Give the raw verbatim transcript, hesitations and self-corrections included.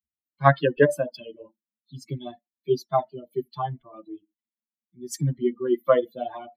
Pacquiao gets that title, he's going to face Pacquiao a fifth time probably. And it's going to be a great fight if that happens.